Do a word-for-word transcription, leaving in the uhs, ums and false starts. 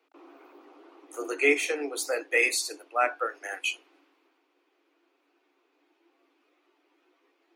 The legation was then based in the Blackburn Mansion.